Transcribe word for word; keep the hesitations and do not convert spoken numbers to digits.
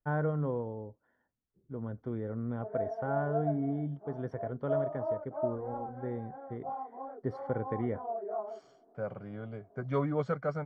lo, lo mantuvieron apresado y pues le sacaron toda la mercancía que pudo de, de, de su ferretería. Terrible. Yo vivo cerca